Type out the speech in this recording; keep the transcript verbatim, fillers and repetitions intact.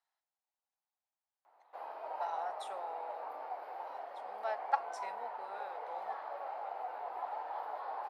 맞아. 와, 정말 딱 제목을 너무